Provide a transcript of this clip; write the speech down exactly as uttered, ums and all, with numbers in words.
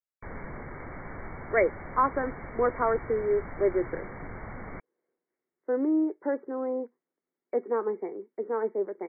Great. Awesome. More power to you. Live your truth. For me, personally, it's not my thing. It's not my favorite thing.